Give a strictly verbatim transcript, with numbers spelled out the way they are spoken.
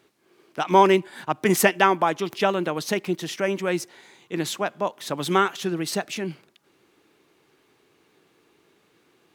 That morning, I'd been sent down by Judge Jelland. I was taken to Strangeways in a sweat box. I was marched to the reception.